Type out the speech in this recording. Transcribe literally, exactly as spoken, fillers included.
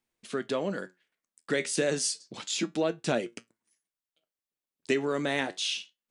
for a donor. Greg says, what's your blood type? They were a match.